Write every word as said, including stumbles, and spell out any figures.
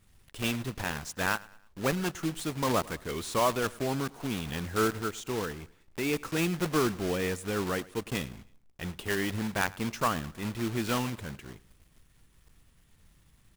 came to pass that, when the troops of Malefico saw their former queen and heard her story, they acclaimed the bird boy as their rightful king, and carried him back in triumph into his own country.